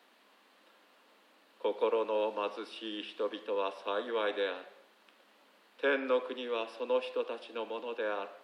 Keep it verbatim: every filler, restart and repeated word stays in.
心の貧しい人々は幸いである。天の国はその人たちのものである。